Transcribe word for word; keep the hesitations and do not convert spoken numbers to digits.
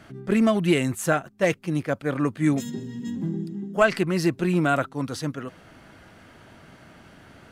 Prima udienza, tecnica per lo più. Qualche mese prima, racconta sempre lo